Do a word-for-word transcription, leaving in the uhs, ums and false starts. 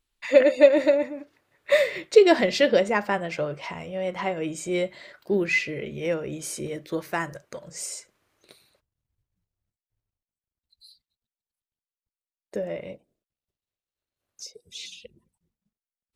这个很适合下饭的时候看，因为它有一些故事，也有一些做饭的东西。对，确实。